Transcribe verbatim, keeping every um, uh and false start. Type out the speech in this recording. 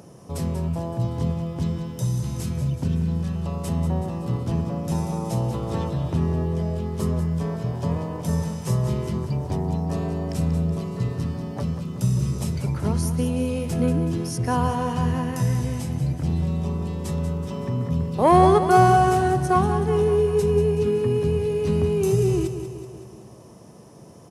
Across the evening sky, all the birds are leaving.